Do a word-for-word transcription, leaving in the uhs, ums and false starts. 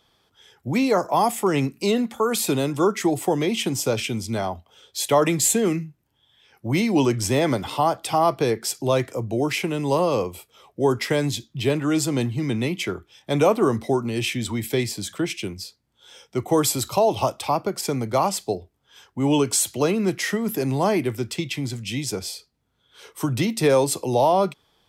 We are offering in-person and virtual formation sessions now. Starting soon, we will examine hot topics like abortion and love, or transgenderism and human nature, and other important issues we face as Christians. The course is called Hot Topics in the Gospel. We will explain the truth in light of the teachings of Jesus. For details, log